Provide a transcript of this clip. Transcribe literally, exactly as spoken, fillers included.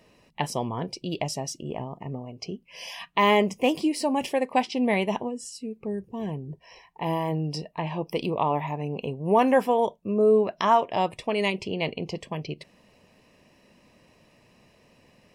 Esselmont, E S S E L M O N T. And thank you so much for the question, Mary. That was super fun. And I hope that you all are having a wonderful move out of twenty nineteen and into twenty twenty.